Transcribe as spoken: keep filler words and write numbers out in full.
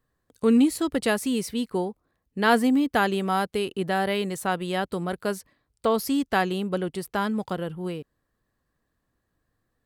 انیس سو پچاسی عیسوی کو ناظم تعلیمات ادارہ نصابیات و مرکز توسیع تعلیم بلوچستان مقرر ہوئے ۔